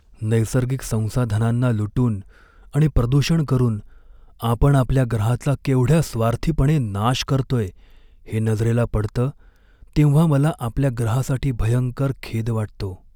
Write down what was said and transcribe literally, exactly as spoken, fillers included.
नैसर्गिक संसाधनांना लुटून आणि प्रदूषण करून आपण आपल्या ग्रहाचा केवढ्या स्वार्थीपणे नाश करतोय हे नजरेला पडतं तेव्हा मला आपल्या ग्रहासाठी भयंकर खेद वाटतो.